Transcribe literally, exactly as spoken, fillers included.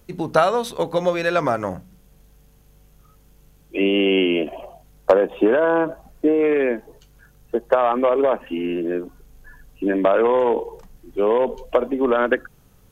diputados o cómo viene la mano? Y pareciera que se está dando algo así. Sin embargo, yo particularmente